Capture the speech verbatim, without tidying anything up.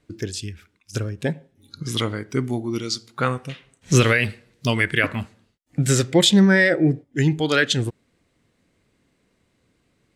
Терзиев. Здравейте. Здравейте, благодаря за поканата. Здравей, много ми е приятно. Да започнем от един по-далечен въпрос.